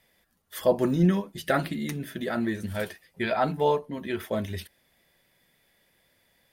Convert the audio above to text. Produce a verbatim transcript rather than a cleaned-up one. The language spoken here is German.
Frau Bonino, ich danke Ihnen für die Anwesenheit, Ihre Antworten und Ihre Freundlichkeit.